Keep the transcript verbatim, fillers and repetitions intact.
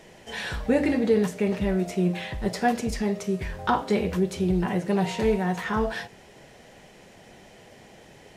We're going to be doing a skincare routine, a twenty twenty updated routine that is going to show you guys how